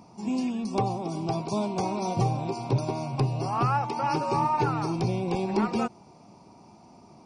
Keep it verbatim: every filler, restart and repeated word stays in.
दीवाना बना रखा